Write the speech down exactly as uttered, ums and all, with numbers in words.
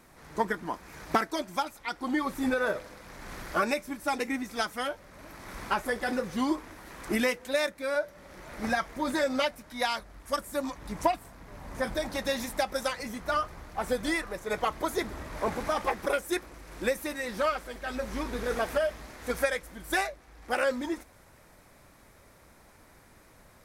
concrètement. Par contre, Valls a commis aussi une erreur. En expulsant de Grévis la fin, à cinquante-neuf jours, il est clair qu'il a posé un acte qui, a forcément, qui force certains qui étaient jusqu'à présent hésitants à se dire mais ce n'est pas possible. On ne peut pas par principe laisser des gens à cinquante-neuf jours de grève de la faim se faire expulser par un ministre.